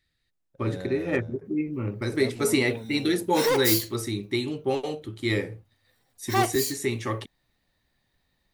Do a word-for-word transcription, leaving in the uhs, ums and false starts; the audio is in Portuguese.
Pode crer, é, É, perfeito, mano. Mas bem, é tipo assim, é que tem dois muito. pontos aí. Tipo assim, tem um ponto que é se você se sente ok